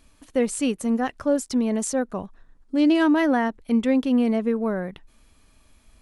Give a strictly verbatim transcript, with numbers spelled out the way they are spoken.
off their seats and got close to me in a circle, leaning on my lap and drinking in every word.